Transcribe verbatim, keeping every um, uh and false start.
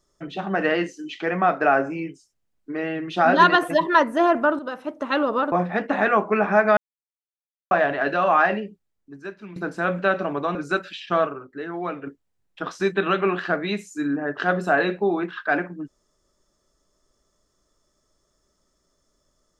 مش احمد عز، مش كريم عبد العزيز، م- مش لا عادل بس امام. احمد زاهر برضو بقى في حتة حلوة هو برضو. في حته حلوه وكل حاجه، يعني اداؤه عالي، بالذات في المسلسلات بتاعت رمضان، بالذات في الشر تلاقيه هو ال- شخصيه الرجل الخبيث اللي هيتخابس عليكم ويضحك عليكم في